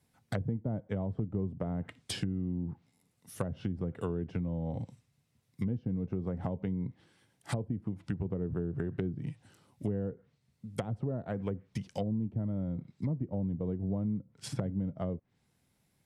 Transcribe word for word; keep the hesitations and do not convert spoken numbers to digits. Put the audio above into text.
I think that it also goes back to Freshly's like original mission, which was like helping healthy food for people that are very, very busy, where that's where I'd like the only kind of, not the only, but like one segment of